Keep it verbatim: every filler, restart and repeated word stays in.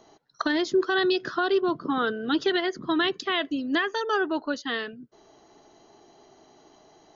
خواهش میکنم یه کاری بکن، ما که بهت کمک کردیم، نذار ما رو بکشن.